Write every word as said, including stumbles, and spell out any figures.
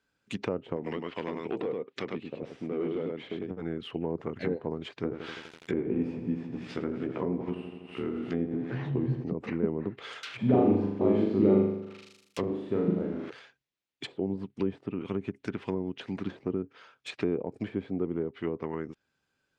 gitar çalmak falan. O da tabii ki aslında özel bir şey. Hani solo atarken evet. falan işte e, A C D C'nin Angus e, neydi? Soy ismini hatırlayamadım. İşte onu zıplayıştıran Angus yani. İşte onu zıplayıştırı hareketleri falan o çıldırışları işte altmış yaşında bile yapıyor adam aynı.